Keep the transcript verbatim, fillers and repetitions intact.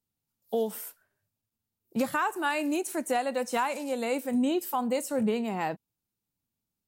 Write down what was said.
Of je gaat mij niet vertellen dat jij in je leven niet van dit soort dingen hebt.